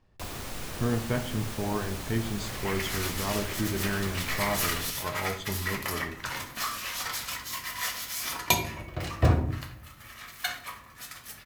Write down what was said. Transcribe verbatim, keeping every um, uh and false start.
Her affection for and patience towards her Zoroastrian father are also noteworthy.